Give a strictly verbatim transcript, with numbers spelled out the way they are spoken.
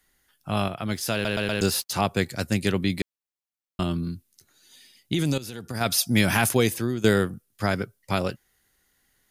Uh, I'm excited about this topic. I think it'll be good. Um, even those that are perhaps you know halfway through their private pilot